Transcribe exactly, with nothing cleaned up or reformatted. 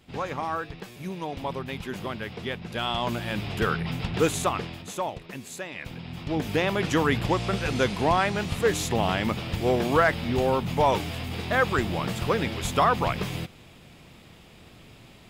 Play hard, you know Mother Nature's going to get down and dirty. The sun, salt, and sand will damage your equipment, and the grime and fish slime will wreck your boat. Everyone's cleaning with Starbright.